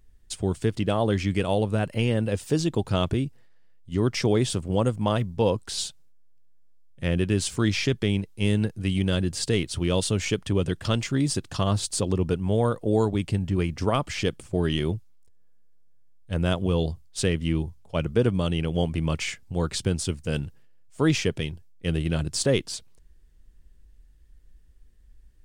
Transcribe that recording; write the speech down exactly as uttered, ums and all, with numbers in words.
For fifty dollars, you get all of that and a physical copy, your choice of one of my books, and it is free shipping in the United States. We also ship to other countries. It costs a little bit more, or we can do a drop ship for you, and that will save you quite a bit of money, and it won't be much more expensive than free shipping in the United States.